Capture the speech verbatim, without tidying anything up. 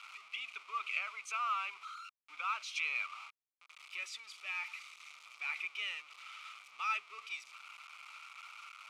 Beat the book every time with OddsJam. Guess who's back? Back again. MyBookie's